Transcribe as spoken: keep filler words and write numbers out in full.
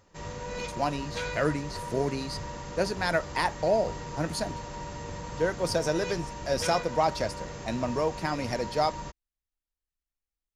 twenties, thirties, forties. Doesn't matter at all. one hundred percent. Jericho says, I live in uh, south of Rochester, and Monroe County had a job